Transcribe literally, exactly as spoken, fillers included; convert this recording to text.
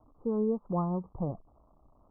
Serious Wild Pets.